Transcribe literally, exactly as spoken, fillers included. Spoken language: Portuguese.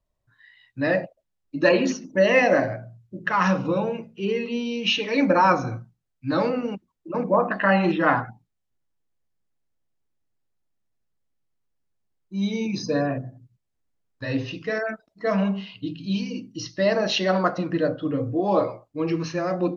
né? E daí espera o carvão ele chegar em brasa. Não, não bota a carne já. Isso, é. Daí fica, fica ruim. E, e espera chegar numa temperatura boa, onde você vai